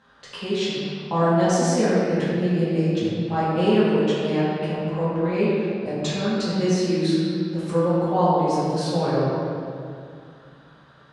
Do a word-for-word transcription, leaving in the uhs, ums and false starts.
are a necessary intermediate agent by aid of which man can appropriate and turn to his use the fertile qualities of the soil.